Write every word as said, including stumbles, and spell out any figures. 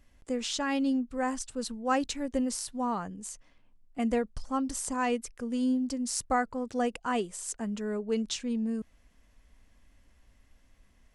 Their shining breast was whiter than a swan's, and their plump sides gleamed and sparkled like ice under a wintry moon.